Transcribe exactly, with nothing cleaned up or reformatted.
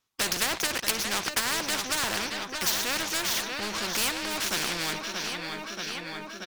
It wetter is noch aardich warm, de servers mogen gjin moffen oan.